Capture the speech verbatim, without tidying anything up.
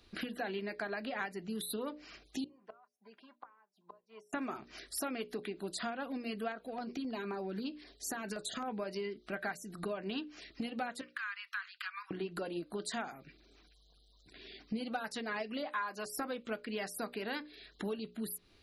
फिर्ता लिनका लागि आज दिउँसो तीन दसदेखि पाँच बजेसम्म समय तोकेको छ र उम्मेद्वारको अन्तिम नामावली साँझ छ बजे प्रकाशित गर्ने निर्वाचन कार्यतालिकामा उल्लेख गरिएको छ। निर्वाचन आयोगले आज सबै प्रक्रिया सकेर भोलि